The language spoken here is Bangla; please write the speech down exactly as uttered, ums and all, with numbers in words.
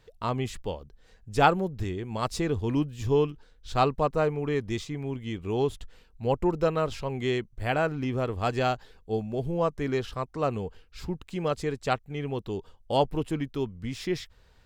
আমিষ পদ, যার মধ্যে মাছের হলুদ ঝোল, শালপাতায় মুড়ে দেশি মুরগির রোস্ট, মটরদানার সঙ্গে ভেড়ার লিভার ভাজা ও মহুয়া তেলে সাঁতলানো শুঁটকি মাছের চাটনির মতো অপ্রচলিত বিশেষ